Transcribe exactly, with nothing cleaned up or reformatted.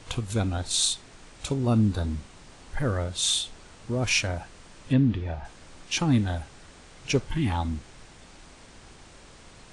to Venice, to London, Paris, Russia, India, China, Japan.